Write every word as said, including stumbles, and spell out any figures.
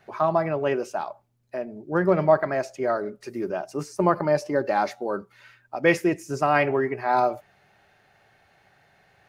well, how am I going to lay this out? And we're going to MarketMySTR to do that. So this is the MarketMySTR dashboard. Uh, basically, it's designed where you can have